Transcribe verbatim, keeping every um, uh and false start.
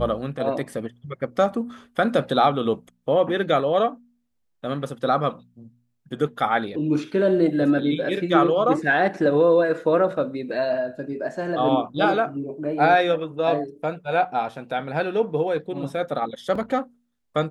ورا وانت اللي اه. تكسب الشبكه بتاعته، فانت بتلعب له لوب، فهو بيرجع لورا. تمام، بس بتلعبها بدقه عاليه، المشكله ان لما بتخليه بيبقى فيه يرجع لوب لورا. ساعات لو هو واقف ورا فبيبقى فبيبقى سهله اه بالنسبه لا له لا، انه يروح جاي ايوه مثلا. بالظبط، فانت لا، عشان تعملها له لوب هو يكون اه. مسيطر على الشبكه.